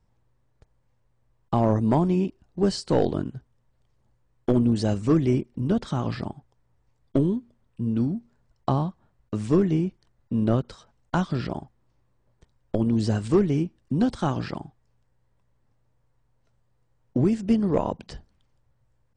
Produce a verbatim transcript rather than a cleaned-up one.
Our money was stolen. On nous a volé notre argent. On nous a volé notre argent. On nous a volé notre argent. We've been robbed.